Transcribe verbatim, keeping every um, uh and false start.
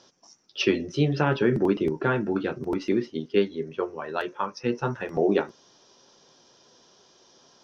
全尖沙咀每條街每日每小時嘅嚴重違例泊車真係無人